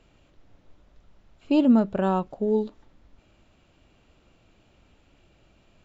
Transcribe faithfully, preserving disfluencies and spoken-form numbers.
фильмы про акул